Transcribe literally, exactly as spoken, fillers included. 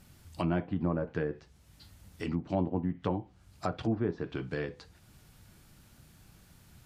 en inclinant la tête, et nous prendrons du temps à trouver cette bête.